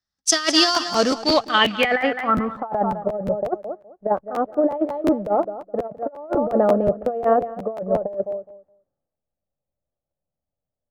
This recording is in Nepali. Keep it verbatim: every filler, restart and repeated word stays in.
आचार्यहरूको आज्ञालाई अनुसरण गर्नुहोस् र आफूलाई शुद्ध र प्रौढ बनाउने प्रयास गर्नुहोस्।